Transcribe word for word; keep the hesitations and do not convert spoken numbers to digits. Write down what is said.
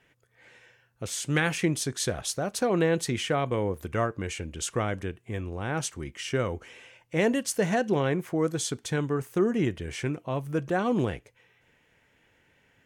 A smashing success. That's how Nancy Chabot of the DART mission described it in last week's show. And it's the headline for the September thirtieth edition of the Downlink.